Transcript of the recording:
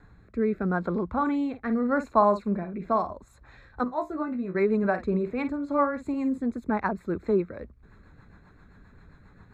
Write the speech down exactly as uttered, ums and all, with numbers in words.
Three from My Little Pony, and Reverse Falls from Gravity Falls. I'm also going to be raving about Danny Phantom's horror scene since it's my absolute favorite.